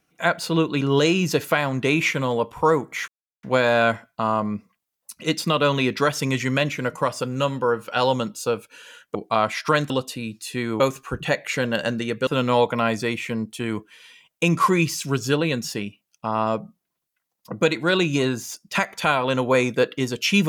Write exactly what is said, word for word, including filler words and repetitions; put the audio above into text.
absolutely lays a foundational approach where um, it's not only addressing, as you mentioned, across a number of elements of uh, strength to both protection and the ability of an organization to increase resiliency, uh, but it really is tactile in a way that is achievable